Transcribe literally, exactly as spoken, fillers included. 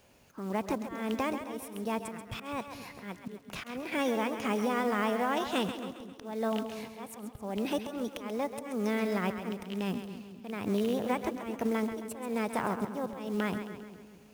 ของรัฐบาลด้านใบสัญญาจากแพทย์อาจบีบคั้นให้ร้านขายยาหลายร้อยแห่งปิดตัวลงและส่งผลให้ต้องมีการเลิกจ้างงานหลายพันตำแหน่งขณะนี้รัฐบาลกำลังพิจารณาจะออกนโยบายใหม่